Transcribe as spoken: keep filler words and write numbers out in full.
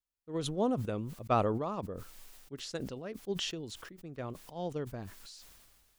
There was one of them about a robber, which sent delightful chills creeping down all their backs.